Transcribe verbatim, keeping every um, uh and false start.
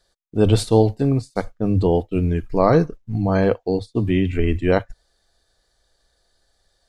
The resulting second daughter nuclide may also be radioactive.